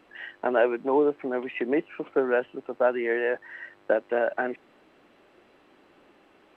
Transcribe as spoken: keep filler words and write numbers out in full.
And I would know that whenever she meets with the residents of that area, that uh, I'm